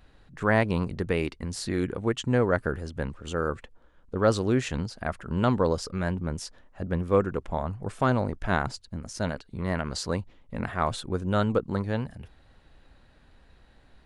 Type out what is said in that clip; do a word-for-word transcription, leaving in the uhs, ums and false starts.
Dragging debate ensued, of which no record has been preserved. The resolutions, after numberless amendments had been voted upon, were finally passed in the Senate unanimously, in the House with none but Lincoln and